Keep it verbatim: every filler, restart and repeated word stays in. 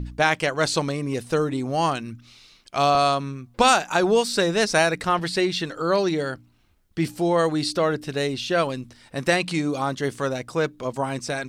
back at WrestleMania thirty-one. Um, but I will say this. I had a conversation earlier before we started today's show, and, and thank you, Andre, for that clip of Ryan Satin